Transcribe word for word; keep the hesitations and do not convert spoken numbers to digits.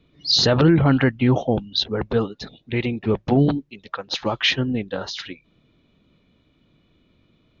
Several hundred new homes were built, leading to a boom in the construction industry.